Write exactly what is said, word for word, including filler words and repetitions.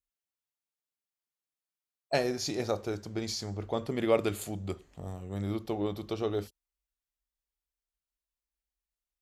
Eh sì, esatto, hai detto benissimo per quanto mi riguarda il food. Ah, quindi tutto, tutto ciò che